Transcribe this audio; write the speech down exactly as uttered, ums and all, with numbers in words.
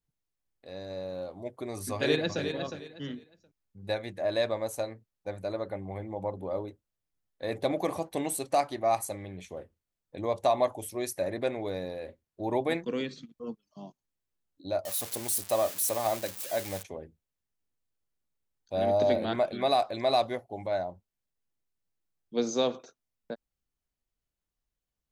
آه ممكن انت الظهير. للاسف اه مم. دافيد ألابا مثلا، دافيد ألابا كان مهم برضو قوي. انت ممكن خط النص بتاعك يبقى احسن مني شويه، اللي هو بتاع ماركوس رويس تقريبا و... وروبن. كرويس وروبن، اه. لا خط النص بتاع بصراحه عندك اجمد شويه. انا متفق معاك في ده. فالملعب الملعب يحكم بقى يا عم. بالظبط.